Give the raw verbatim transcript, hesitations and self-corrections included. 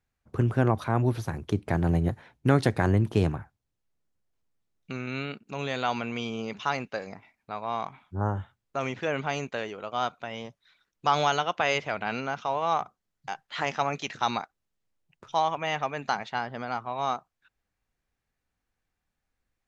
เพื่อนเพื่อนรอบข้างพูดภาษาอังกฤษกันอะไรเงี้ยนอกจากการเล่นเกมอ่ะอืมโรงเรียนเรามันมีภาคอินเตอร์ไงเราก็อ่าเรามีเพื่อนเป็นภาคอินเตอร์อยู่แล้วก็ไปบางวันแล้วก็ไปแถวนั้นนะเขาก็อ่ะไทยคำอังกฤษคำอ่ะพ่อแม่เขาเป็นต่างชาติใช่ไหมล่ะเขาก็